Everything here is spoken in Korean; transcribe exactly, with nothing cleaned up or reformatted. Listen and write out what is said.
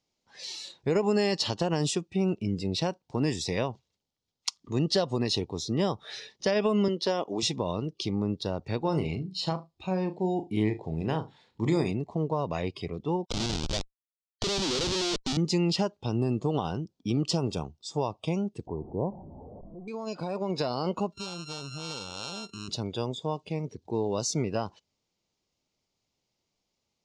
여러분의 자잘한 쇼핑 인증샷 보내주세요. 문자 보내실 곳은요, 짧은 문자 오십 원, 긴 문자 백 원인 샵 팔구일공이나 무료인 콩과 마이키로도 가능합니다. 그럼 여러분의 인증샷 받는 동안 임창정 소확행 듣고 올게요. 오기광의 가요광장 커피 한잔 할래요. 임창정 소확행 듣고 왔습니다.